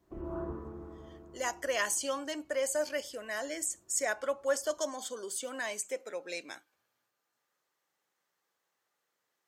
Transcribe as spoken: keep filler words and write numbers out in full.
La creación de empresas regionales se ha propuesto como solución a este problema.